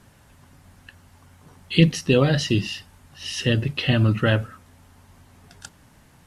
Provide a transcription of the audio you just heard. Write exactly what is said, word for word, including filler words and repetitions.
"It's the oasis," said the camel-driver.